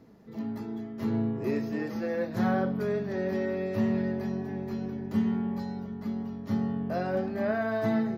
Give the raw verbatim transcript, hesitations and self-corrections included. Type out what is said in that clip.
This isn't happening. I'm not